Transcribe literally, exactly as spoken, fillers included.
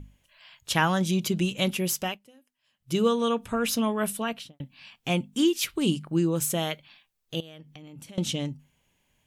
challenge you to be introspective, do a little personal reflection, and each week we will set an, an intention